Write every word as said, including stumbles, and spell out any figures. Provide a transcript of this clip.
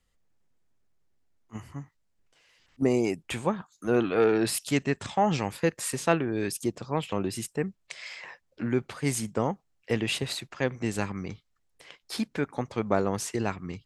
Mhm. Mais tu vois, le- le- ce qui est étrange, en fait, c'est ça le, ce qui est étrange dans le système. Le président est le chef suprême des armées. Qui peut contrebalancer l'armée?